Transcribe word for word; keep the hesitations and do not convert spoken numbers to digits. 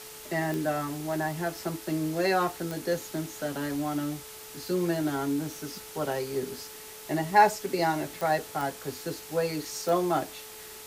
And um, when I have something way off in the distance that I want to zoom in on, this is what I use. And it has to be on a tripod because this weighs so much.